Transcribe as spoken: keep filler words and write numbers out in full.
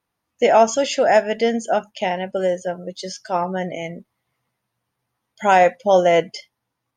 They also show evidence of cannibalism, which is common in priapulid.